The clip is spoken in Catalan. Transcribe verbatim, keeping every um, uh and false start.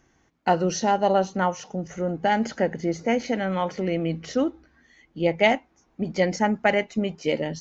adossada a les naus confrontants que existeixen en els límits sud i aquest mitjançant parets mitgeres.